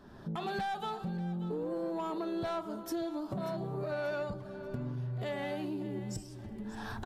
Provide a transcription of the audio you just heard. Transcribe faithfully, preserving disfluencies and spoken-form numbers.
I'm a lover, ooh, I'm a lover to the whole world. Hey.